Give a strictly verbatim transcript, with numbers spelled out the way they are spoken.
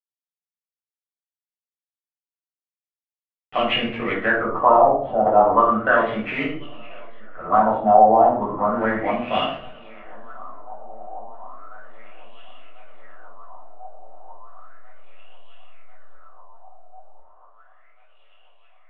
Launching to a Decker cloud at about eleven thousand feet. Atlantis now aligned with runway one five.